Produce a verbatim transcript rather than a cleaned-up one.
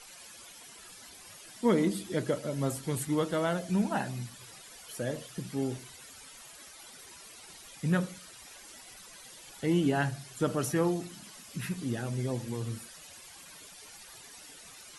Pois, aca- mas conseguiu acabar num ano, percebes? Tipo, e não. Aí, já, desapareceu. E há o Miguel Veloso.